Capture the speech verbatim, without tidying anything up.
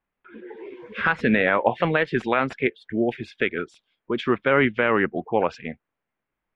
Hatinier often let his landscapes dwarf his figures, which are of very variable quality.